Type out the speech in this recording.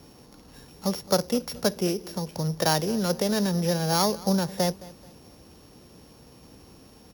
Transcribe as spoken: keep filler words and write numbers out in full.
Els partits petits, al contrari, no tenen en general un efecte